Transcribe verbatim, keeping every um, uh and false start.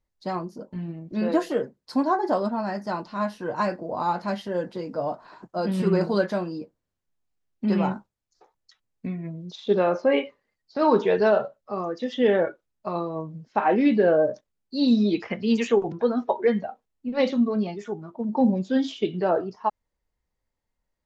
这样子。嗯嗯，就是从他的角度上来讲，他是爱国啊，他是这个呃去维护了正义，嗯、对吧？嗯，是的，所以所以我觉得呃就是呃法律的意义肯定就是我们不能否认的，因为这么多年就是我们共共同遵循的一套